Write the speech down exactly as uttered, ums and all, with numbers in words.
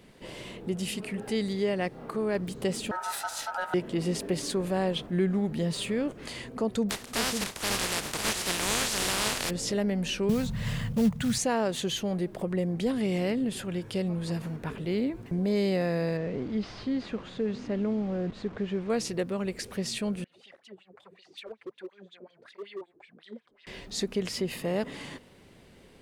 Les difficultés liées à la cohabitation avec les espèces sauvages, le loup bien sûr. Quant au c'est la même chose. Donc tout ça, ce sont des problèmes bien réels sur lesquels nous avons parlé. Mais euh, ici, sur ce salon, euh, ce que je vois, c'est d'abord l'expression d'une fierté d'une profession qui est heureuse de montrer au public ce qu'elle sait faire.